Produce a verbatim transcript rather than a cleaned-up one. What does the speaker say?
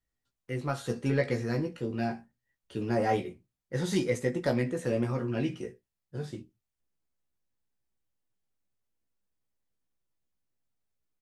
Es más susceptible a que se dañe que una, que una de aire. Eso sí, estéticamente se ve mejor una líquida. Eso sí.